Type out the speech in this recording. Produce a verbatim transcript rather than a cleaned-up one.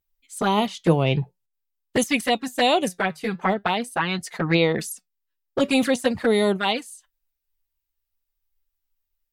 slash join. This week's episode is brought to you in part by Science Careers. Looking for some career advice?